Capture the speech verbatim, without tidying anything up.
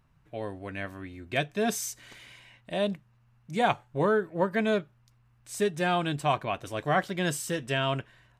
or whenever you get this. And yeah, we're we're gonna sit down and talk about this. Like, we're actually gonna sit down,